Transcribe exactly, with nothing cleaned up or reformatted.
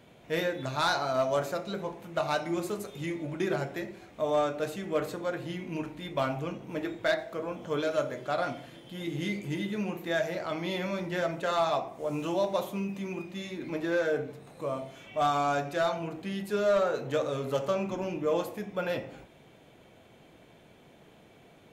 हे दहा वर्षातले फक्त दहा दिवसच ही उघडी राहते, तशी वर्षभर ही मूर्ती बांधून म्हणजे पॅक करून ठेवल्या जाते। कारण की ही ही जी मूर्ती आहे आम्ही म्हणजे आमच्या पंजोबापासून ती मूर्ती म्हणजे ज्या मूर्तीचं ज जतन करून व्यवस्थितपणे